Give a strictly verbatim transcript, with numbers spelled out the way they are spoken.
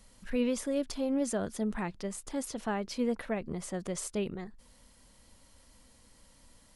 Previously obtained results in practice testify to the correctness of this statement.